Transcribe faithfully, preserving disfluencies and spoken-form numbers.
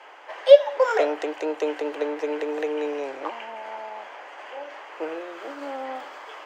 Ting ting ting ting ting ting ting ting ting.